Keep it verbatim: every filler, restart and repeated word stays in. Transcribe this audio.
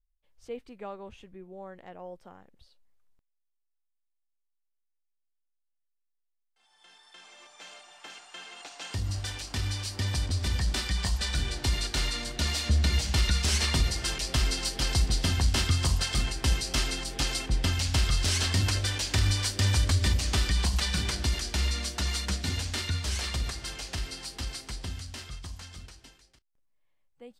Safety goggles should be worn at all times. Thank